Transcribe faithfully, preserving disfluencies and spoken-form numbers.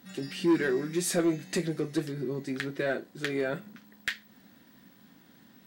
computer. We're just having technical difficulties with that. So yeah.